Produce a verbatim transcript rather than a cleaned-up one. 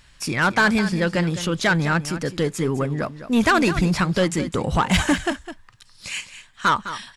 然后大天使就跟你说，叫你要记得对自己温柔。你到底平常对自己多坏？好，